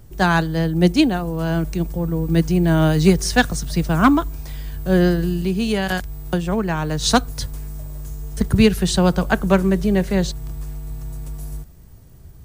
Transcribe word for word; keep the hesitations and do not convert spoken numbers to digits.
تاع المدينه وكي نقولوا مدينه جهه صفاقس بصفه عامه اللي هي مجعوله على الشط كبير في الشواطئ واكبر مدينه فيها